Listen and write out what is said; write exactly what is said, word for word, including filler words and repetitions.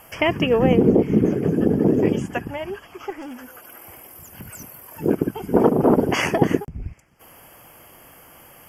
Panting away. Are you stuck, Maddie?